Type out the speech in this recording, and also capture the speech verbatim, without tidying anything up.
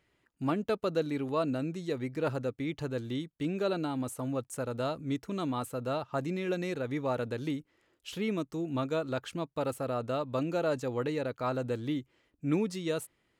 ಮಂಟಪದಲ್ಲಿರುವ ನಂದಿಯ ವಿಗ್ರಹದ ಪೀಠದಲ್ಲಿ ಪಿಂಗಲನಾಮ ಸಂವತ್ಸರದ ಮಿಥುನ ಮಾಸದ ಹದಿನೇಳನೇ ರವಿವಾರದಲ್ಲಿ ಶ್ರೀಮತು ಮಗ ಲಕ್ಷ್ಮಪ್ಪರಸರಾದ ಬಂಗರಾಜ ಒಡೆಯರ ಕಾಲದಲ್ಲಿ ನೂಜಿಯ